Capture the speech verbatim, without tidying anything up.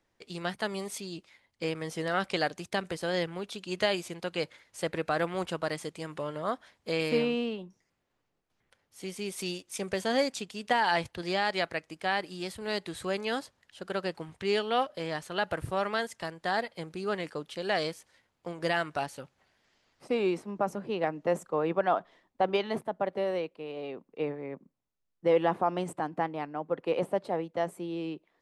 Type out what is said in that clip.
Y más también si eh, mencionabas que el artista empezó desde muy chiquita y siento que se preparó mucho para ese tiempo, ¿no? Em, Sí, Sí, sí, sí. Si empezás desde chiquita a estudiar y a practicar y es uno de tus sueños, yo creo que cumplirlo, eh, hacer la performance, cantar en vivo en el Coachella es un gran paso. sí, es un paso gigantesco. Y bueno, también esta parte de que eh, de la fama instantánea, ¿no? Porque esta chavita sí.